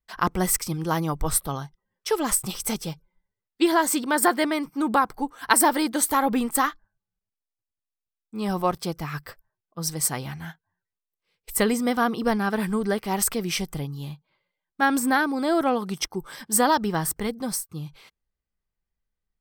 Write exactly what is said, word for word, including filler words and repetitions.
a plesknem dlaňou po stole. Čo vlastne chcete? Vyhlásiť ma za dementnú babku a zavrieť do starobinca? Nehovorte tak, ozve sa Jana. Chceli sme vám iba navrhnúť lekárske vyšetrenie. Mám známu neurologičku, vzala by vás prednostne.